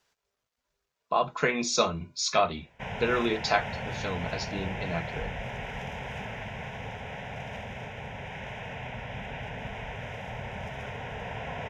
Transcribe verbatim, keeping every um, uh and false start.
Bob Crane's son, Scotty, bitterly attacked the film as being inaccurate.